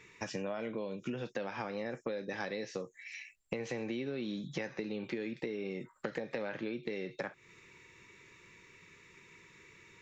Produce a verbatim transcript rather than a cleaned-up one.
haciendo algo, incluso te vas a bañar, puedes dejar eso encendido y ya te limpió y te, prácticamente barrió y te trapeó